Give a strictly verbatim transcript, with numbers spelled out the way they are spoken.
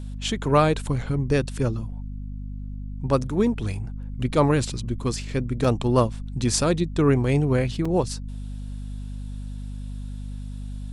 she cried for her bedfellow. But Gwynplaine, become restless because he had begun to laugh, decided to remain where he was.